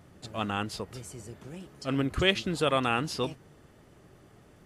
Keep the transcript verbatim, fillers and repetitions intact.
unanswered. And when questions are unanswered,